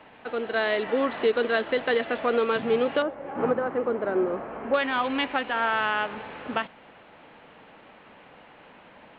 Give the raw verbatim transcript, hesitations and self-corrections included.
Contra el Bursa y contra el Celta ya estás jugando más minutos. ¿Cómo te vas encontrando? Bueno, aún me falta bastante.